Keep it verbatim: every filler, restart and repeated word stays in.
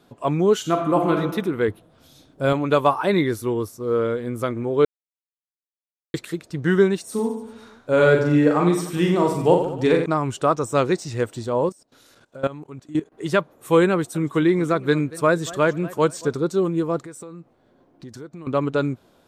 Am Moor schnappt Lochner den Titel weg. Ähm, und da war einiges los äh, in Sankt Moritz. Ich krieg die Bügel nicht zu. Äh, die Amis fliegen aus dem Bob direkt nach dem Start. Das sah richtig heftig aus. Ähm, und ihr, ich habe vorhin habe ich zu einem Kollegen gesagt, wenn zwei sich streiten, freut sich der Dritte. Und ihr wart gestern die Dritten und damit dann